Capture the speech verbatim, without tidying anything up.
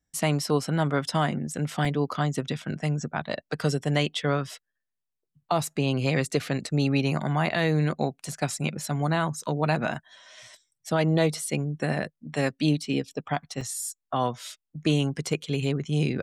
same source a number of times and find all kinds of different things about it because of the nature of us being here is different to me reading it on my own or discussing it with someone else or whatever. So I'm noticing the the beauty of the practice of being particularly here with you